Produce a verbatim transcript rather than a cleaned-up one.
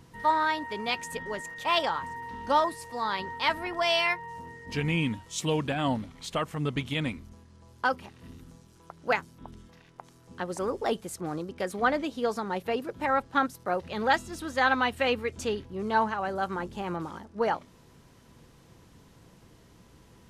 fine, the next it was chaos. Ghosts flying everywhere. Janine, slow down. Start from the beginning. Okay. Well, I was a little late this morning because one of the heels on my favorite pair of pumps broke, and Lester's was out of my favorite tea. You know how I love my chamomile. Well,